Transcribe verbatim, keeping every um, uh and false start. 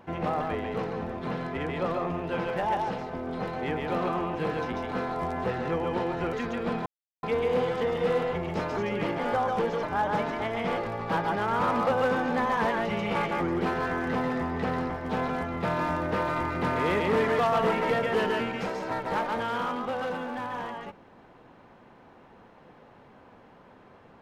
Hier komt de kaas, hier komt de tea. There's no other to get it. Green lotus at the end, at number ninety-three. Everybody get the leaks at number